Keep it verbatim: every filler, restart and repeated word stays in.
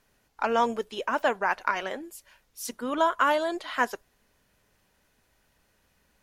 Along with the other rat islands, Segula Island has a